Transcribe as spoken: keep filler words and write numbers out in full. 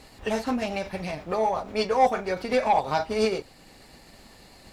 แล้วทำไมในแผนกโด้มีโด้คนเดียวที่ได้ออกครับพี่